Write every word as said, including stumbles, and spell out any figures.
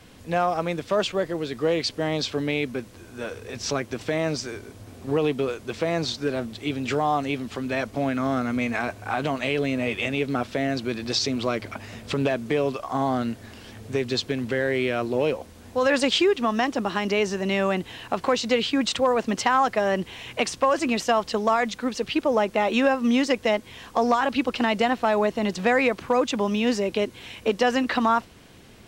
No, I mean, the first record was a great experience for me, but the, it's like the fans that really, the fans that I've even drawn even from that point on, I mean, I, I don't alienate any of my fans, but it just seems like from that build on, they've just been very uh, loyal. Well, there's a huge momentum behind Days of the New, and of course you did a huge tour with Metallica, and exposing yourself to large groups of people like that. You have music that a lot of people can identify with, and it's very approachable music. It, it doesn't come off